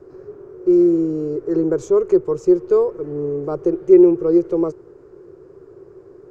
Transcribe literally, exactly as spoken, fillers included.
Y el inversor, que por cierto va a ten, tiene un proyecto más